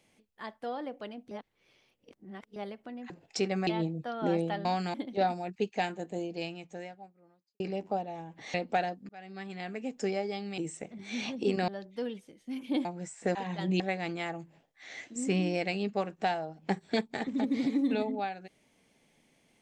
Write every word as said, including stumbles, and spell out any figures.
A todo le ponen picante, ya le ponen Chile picante a Medellín, todo, hasta divino. el... No, no, yo amo el picante, te diré. En estos días compré unos chiles para, eh, para, para imaginarme que estoy allá en México. Y no, los dulces, pues, se ah, ni picantes. regañaron. Sí, Ujú. eran importados. Los guardé.